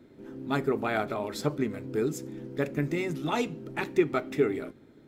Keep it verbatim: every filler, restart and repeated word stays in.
microbiota or supplement pills that contains live active bacteria